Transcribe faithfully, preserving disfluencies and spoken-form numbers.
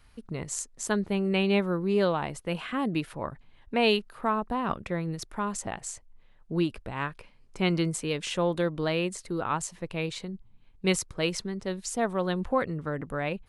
weakness, something they never realized they had before, may crop out during this process. Weak back, tendency of shoulder blades to ossification, misplacement of several important vertebrae,